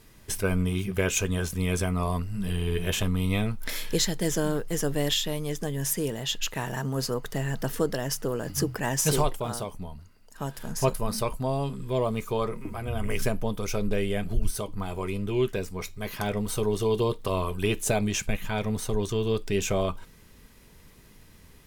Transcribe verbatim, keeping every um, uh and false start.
részt venni, versenyezni ezen az eseményen. És hát ez a, ez a verseny, ez nagyon széles skálán mozog, tehát a fodrásztól a cukrászig. Ez hatvan a... szakma. hatvan szakma. hatvan szakma, valamikor, már nem emlékszem pontosan, de ilyen húsz szakmával indult, ez most megháromszorozódott, a létszám is megháromszorozódott, és a